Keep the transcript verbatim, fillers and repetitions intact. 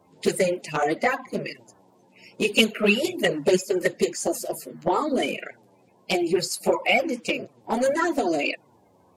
to the entire document. You can create them based on the pixels of one layer and use for editing on another layer.